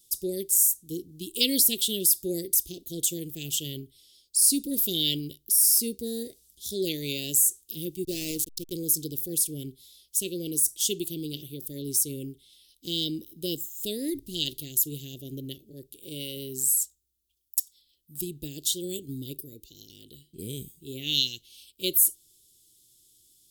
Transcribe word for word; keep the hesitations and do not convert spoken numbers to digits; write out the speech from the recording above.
sports, the, the intersection of sports, pop culture, and fashion. Super fun, super hilarious. I hope you guys have taken a listen to the first one. Second one is should be coming out here fairly soon. Um, the third podcast we have on the network is the Bachelorette Micropod. Yeah. Yeah. It's